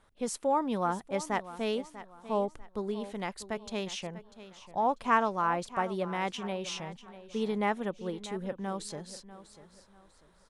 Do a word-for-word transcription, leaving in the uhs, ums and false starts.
His formula is that faith, hope, belief, and expectation, all catalyzed by the imagination, lead inevitably to hypnosis.